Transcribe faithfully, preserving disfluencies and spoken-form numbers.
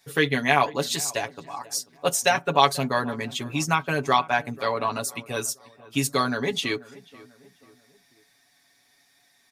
figuring out, let's just stack the box. Let's stack the box on Gardner Minshew. He's not going to drop back and throw it on us because he's Gardner Minshew.